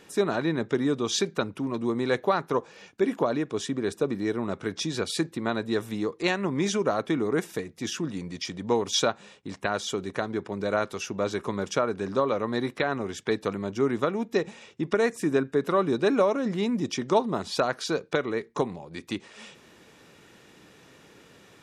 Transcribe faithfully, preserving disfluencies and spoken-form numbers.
nel periodo settantuno duemilaquattro, per i quali è possibile stabilire una precisa settimana di avvio e hanno misurato i loro effetti sugli indici di borsa. Il tasso di cambio ponderato su base commerciale del dollaro americano rispetto alle maggiori valute, i prezzi del petrolio e dell'oro e gli indici Goldman Sachs per le commodity.